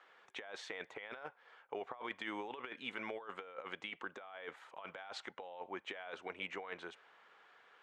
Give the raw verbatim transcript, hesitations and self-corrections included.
Jazz Santana. We'll probably do a little bit even more of a, of a deeper dive on basketball with Jazz when he joins us.